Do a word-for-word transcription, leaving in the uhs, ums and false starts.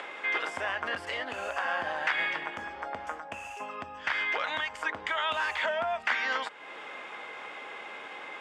with a sadness in her eye. What makes a girl like her feel